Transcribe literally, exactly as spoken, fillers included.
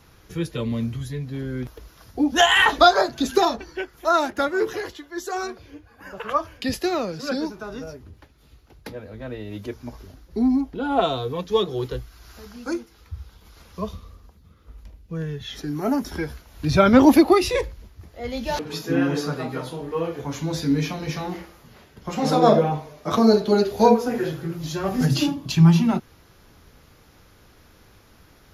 Le feu, c'était au moins une douzaine de... Oh ah, arrête, qu'est-ce que t'as? Ah, t'as vu frère, tu fais ça? Qu'est-ce que t'as? C'est où? Regarde, regarde les, les guêpes mortes là. Où? Là, devant toi gros. Oui. Oh. Wesh. C'est une malade frère. Mais j'ai la mère, on fait quoi ici? Eh les gars. C'est ça les gars. Franchement c'est méchant méchant. Franchement ça va. Après on a les toilettes propres. J'ai investi. T'imagines?